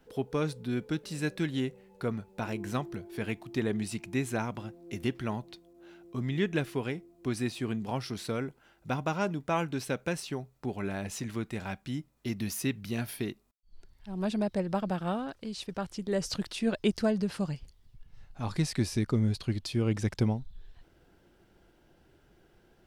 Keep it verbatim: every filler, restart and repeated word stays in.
propose de petits ateliers, comme par exemple faire écouter la musique des arbres et des plantes. Au milieu de la forêt, posée sur une branche au sol, Barbara nous parle de sa passion pour la sylvothérapie et de ses bienfaits. Alors moi je m'appelle Barbara et je fais partie de la structure Étoile de forêt. Alors qu'est-ce que c'est comme structure exactement ?